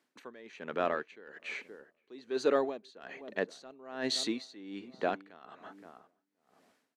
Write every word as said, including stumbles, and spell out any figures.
Information about our church, please visit our website at sunrise c c dot com.